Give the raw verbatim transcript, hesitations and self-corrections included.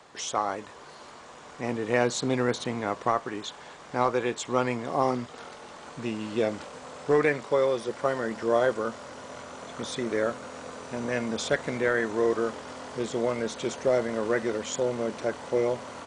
side, and it has some interesting uh, properties. Now that it's running on the um, road end coil as the primary driver, as you can see there, and then the secondary rotor is the one that's just driving a regular solenoid type coil.